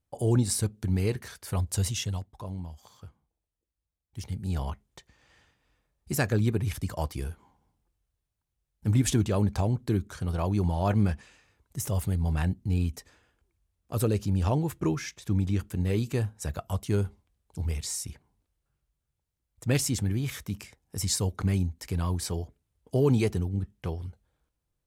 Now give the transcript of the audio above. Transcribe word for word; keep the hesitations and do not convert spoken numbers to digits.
ohne dass es jemand merkt, französischen Abgang machen. Das ist nicht meine Art. Ich sage lieber richtig Adieu. Am liebsten würde ich allen die Hand drücken oder alle umarmen. Das darf man im Moment nicht. Also lege ich meinen Hang auf die Brust, tue mich leicht verneigen, sage Adieu und Merci. Das Merci ist mir wichtig. Es ist so gemeint, genau so. Ohne jeden Unterton.